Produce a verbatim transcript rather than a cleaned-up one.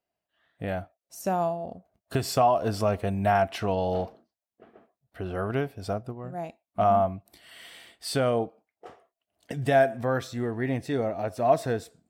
Yeah. So. Because salt is like a natural preservative. Is that the word? Right. Mm-hmm. Um. So that verse you were reading too, it's also